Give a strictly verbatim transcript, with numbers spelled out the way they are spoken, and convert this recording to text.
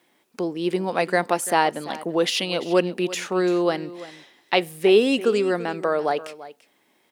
believing what my grandpa said and like wishing it wouldn't be true. And I vaguely remember like